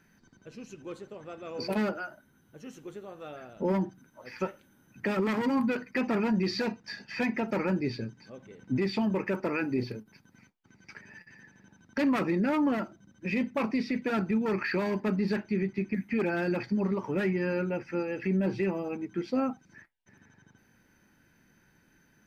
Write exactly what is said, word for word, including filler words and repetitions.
Ajuste gauche torna la Ajuste gauche torna la Hollande quatre-vingt-dix-sept, fin quatre-vingt-dix-sept. Décembre quatre-vingt-dix-sept. Comme Madina, j'ai participé à des workshops, à des activités culturelles, à Fmour al-Khwaïl, à Mazighan et tout ça.